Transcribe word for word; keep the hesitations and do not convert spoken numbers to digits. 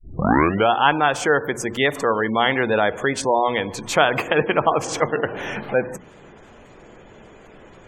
I'm not sure if it's a gift or a reminder that I preach long and to try to get it off shorter. But